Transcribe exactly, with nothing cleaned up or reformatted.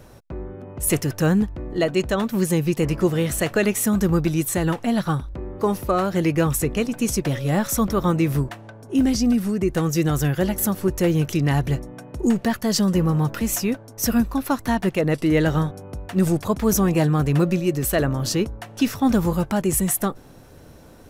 Cet automne, La Détente vous invite à découvrir sa collection de mobilier de salon Elran. Confort, élégance et qualité supérieure sont au rendez-vous. Imaginez-vous détendu dans un relaxant fauteuil inclinable ou partageant des moments précieux sur un confortable canapé Elran. Nous vous proposons également des mobiliers de salle à manger qui feront de vos repas des instants